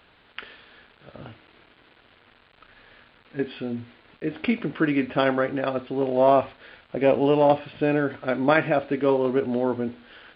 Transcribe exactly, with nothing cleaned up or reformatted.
Uh, it's um, it's keeping pretty good time right now. It's a little off. I got a little off the center. I might have to go a little bit more of an